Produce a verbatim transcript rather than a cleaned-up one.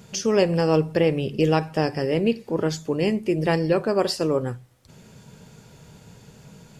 El vot solemne del premi i l'acte acadèmic corresponent tindran lloc a Barcelona.